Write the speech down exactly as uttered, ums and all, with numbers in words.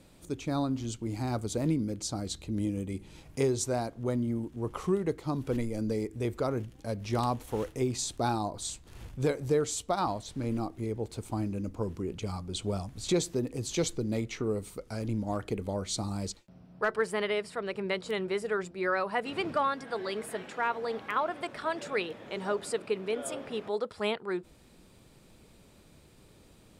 The challenges we have as any mid-sized community is that when you recruit a company and they, they've got a, a job for a spouse, their, their spouse may not be able to find an appropriate job as well. It's just the, it's just the nature of any market of our size. Representatives from the Convention and Visitors Bureau have even gone to the lengths of traveling out of the country in hopes of convincing people to plant roots.